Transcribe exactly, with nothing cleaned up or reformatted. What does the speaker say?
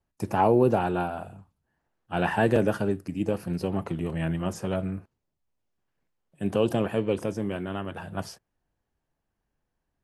تتعود على على حاجة دخلت جديدة في نظامك اليوم. يعني مثلا انت قلت انا بحب التزم، يعني انا اعمل نفس